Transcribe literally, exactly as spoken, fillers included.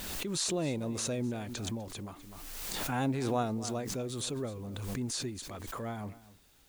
He was slain on the same night as Mortimer, and his lands, like those of Sir Roland, have been seized by the crown.